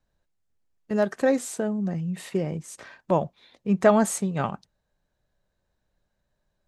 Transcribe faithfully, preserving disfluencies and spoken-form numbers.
Menor que traição, né? Infiéis. Bom, então assim, ó.